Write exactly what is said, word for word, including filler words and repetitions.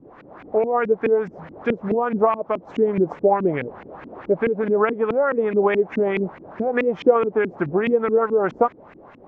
or that there's just one drop upstream that's forming it. If there's an irregularity in the wave train, that may show that there's debris in the river or something.